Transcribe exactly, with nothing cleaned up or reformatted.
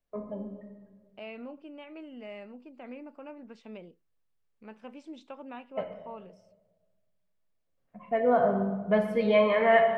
شكراً. آه، ممكن نعمل آه، ممكن تعملي مكرونه بالبشاميل. ما تخافيش، مش تاخد معاكي وقت خالص. حلوة قوي، بس يعني انا